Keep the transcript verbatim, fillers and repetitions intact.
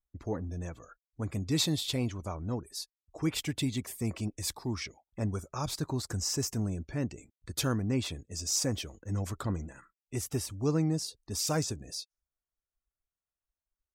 important than ever. When conditions change without notice, quick strategic thinking is crucial, and with obstacles consistently impending, determination is essential in overcoming them. It's this willingness, decisiveness,